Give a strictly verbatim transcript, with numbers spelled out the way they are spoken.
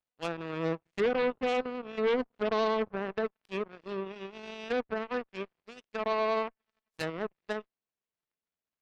ونيسرك لليسرى فذكر إن نفعت الذكرى سيذكر